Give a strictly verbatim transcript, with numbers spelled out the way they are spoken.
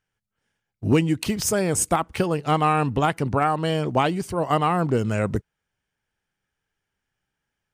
When you keep saying stop killing unarmed black and brown men, why you throw unarmed in there?